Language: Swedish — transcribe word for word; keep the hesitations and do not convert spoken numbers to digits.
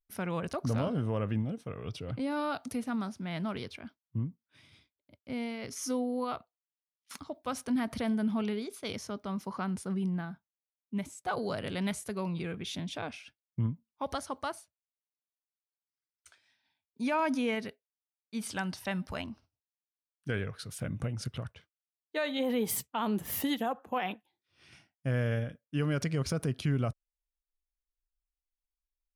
förra året också. De var ju våra vinnare förra året, tror jag. Ja, tillsammans med Norge, tror jag. Mm. Eh, så hoppas den här trenden håller i sig så att de får chans att vinna nästa år eller nästa gång Eurovision körs. Mm. Hoppas, hoppas. Jag ger Island fem poäng. Jag ger också fem poäng, såklart. Jag ger Island fyra poäng. Eh, jo, men jag tycker också att det är kul att